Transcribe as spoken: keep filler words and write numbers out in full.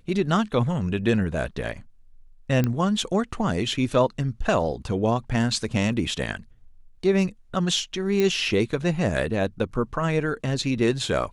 He did not go home to dinner that day, and once or twice he felt impelled to walk past the candy stand, giving a mysterious shake of the head at the proprietor as he did so.